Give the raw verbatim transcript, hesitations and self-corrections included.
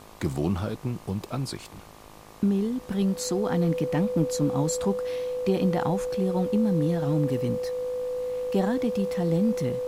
Gewohnheiten und Ansichten. Mill bringt so einen Gedanken zum Ausdruck, der in der Aufklärung immer mehr Raum gewinnt. Gerade die Talente,